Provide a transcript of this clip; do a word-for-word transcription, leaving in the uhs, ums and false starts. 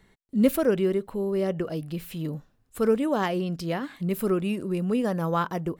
Nĩ bũrũri ũrĩkũ wĩ andũ aingĩ biũ? Bũrũri wa India nĩ bũrũri wĩ mũigana wa andũ